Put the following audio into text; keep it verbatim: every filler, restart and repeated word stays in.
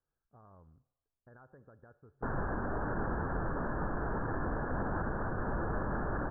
Um, and I think like that's the